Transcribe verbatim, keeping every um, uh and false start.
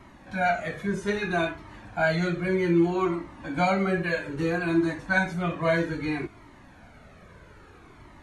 Uh, if you say that uh, you'll bring in more government uh, there and the expense will rise again.